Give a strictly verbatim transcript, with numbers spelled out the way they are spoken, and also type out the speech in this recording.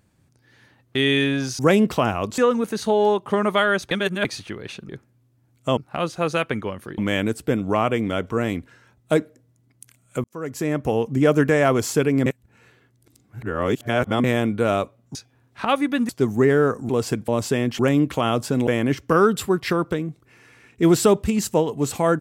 is rain clouds. Dealing with this whole coronavirus pandemic situation. Oh, how's how's that been going for you? Oh, man, it's been rotting my brain. I, uh, for example, the other day I was sitting in and uh, how have you been? The rare Los Angeles rain clouds and Spanish birds were chirping. It was so peaceful. It was hard